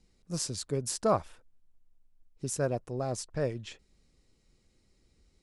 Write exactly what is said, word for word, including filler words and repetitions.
"This is good stuff," he said at the last page.